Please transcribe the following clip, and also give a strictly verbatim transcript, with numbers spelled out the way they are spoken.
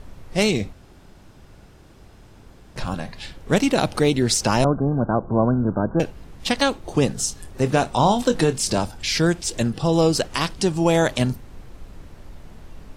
Hey. Conic, ready to upgrade your style game without blowing your budget? Check out Quince. They've got all the good stuff, shirts and polos, activewear, and